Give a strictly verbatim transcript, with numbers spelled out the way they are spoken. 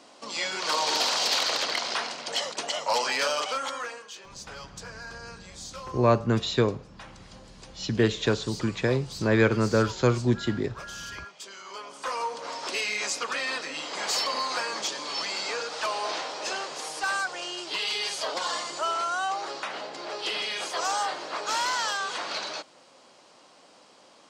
You know, all the other engines, they'll tell you so. Ладно, все. Себя сейчас выключай. Наверное, даже сожгу тебе.